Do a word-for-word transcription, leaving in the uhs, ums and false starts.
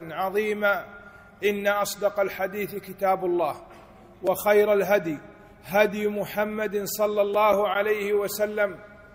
عظيما. إن أصدق الحديث كتاب الله، وخير الهدي هدي محمد صلى الله عليه وسلم،